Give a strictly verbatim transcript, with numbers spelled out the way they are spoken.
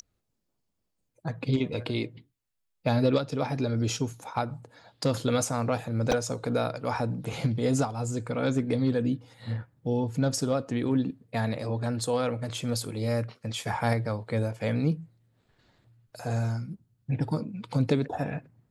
اكيد اكيد. يعني دلوقتي الواحد لما بيشوف حد طفل مثلا رايح المدرسة وكده، الواحد بي- بيزعل على الذكريات الجميلة دي. وفي نفس الوقت بيقول يعني هو كان صغير، ما كانش فيه مسؤوليات، ما كانش فيه حاجة وكده، فاهمني؟ آه. انت كنت كنت بتحب